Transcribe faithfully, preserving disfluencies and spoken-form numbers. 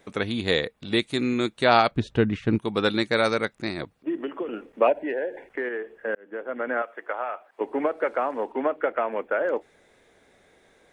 रही है, लेकिन क्या आप इस ट्रेडिशन को बदलने का इरादा रखते हैं अब? जी बिल्कुल, बात यह है कि जैसा मैंने आपसे कहा, हुकूमत का काम हुकूमत का काम होता है।